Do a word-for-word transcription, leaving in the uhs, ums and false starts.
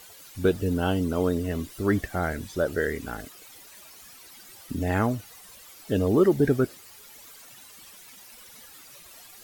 but denying knowing him three times that very night. Now, in a little bit of a